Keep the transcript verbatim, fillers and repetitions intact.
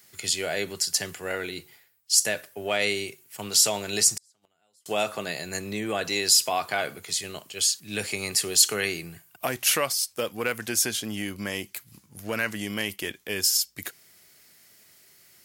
because you're able to temporarily step away from the song and listen to someone else work on it, and then new ideas spark out because you're not just looking into a screen. I trust that whatever decision you make, whenever you make it, is because